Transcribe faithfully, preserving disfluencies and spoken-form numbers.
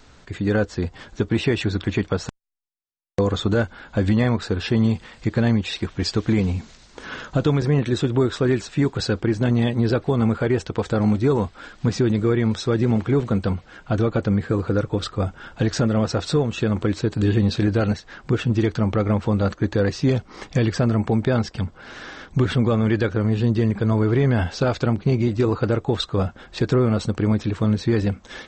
Федерации, запрещающих заключать под стражу договора суда обвиняемых в совершении экономических преступлений. О том, изменит ли судьбу экс-владельцев ЮКОСа признание незаконным их ареста по второму делу, мы сегодня говорим с Вадимом Клювгантом, адвокатом Михаила Ходорковского, Александром Осовцовым, членом Полицейского движения «Солидарность», бывшим директором программ фонда «Открытая Россия», и Александром Пумпянским, бывшим главным редактором еженедельника «Новое время», соавтором книги «Дело Ходорковского». Все трое у нас на прямой телефонной связи.